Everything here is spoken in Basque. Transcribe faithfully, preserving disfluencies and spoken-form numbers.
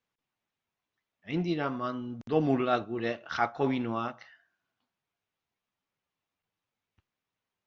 Hain dira mandomulak gure jakobinoak?